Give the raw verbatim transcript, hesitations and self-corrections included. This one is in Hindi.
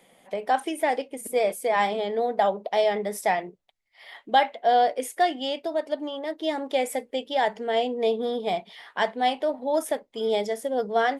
काफी सारे किस्से ऐसे आए हैं, no doubt, I understand. But इसका ये तो मतलब नहीं ना कि हम कह सकते कि आत्माएं नहीं है। आत्माएं तो हो सकती हैं, जैसे भगवान